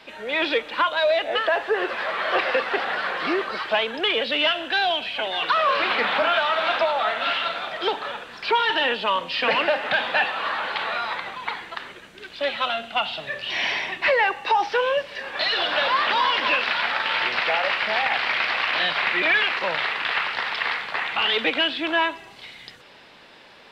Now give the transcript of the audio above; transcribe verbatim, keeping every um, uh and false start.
Music, hello, Edna. Uh, that's it. You could play me as a young girl, Sean. Oh, we could put it on in the barn. Look, try those on, Sean. Say hello, Possums. Hello, Possums. Isn't it gorgeous? You've got a cat. That's beautiful. Funny, because, you know,